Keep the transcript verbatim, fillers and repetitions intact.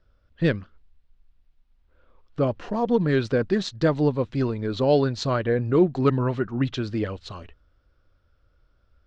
Him. The problem is that this devil of a feeling is all inside and no glimmer of it reaches the outside.